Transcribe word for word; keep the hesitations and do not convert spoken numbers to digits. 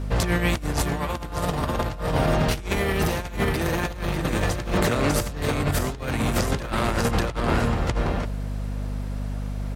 victory is won. Hear that you're dead. Come sing for what he's done, done.